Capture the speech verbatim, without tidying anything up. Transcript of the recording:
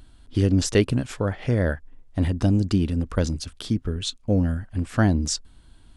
He had mistaken it for a hare, and had done the deed in the presence of keepers, owner, and friends.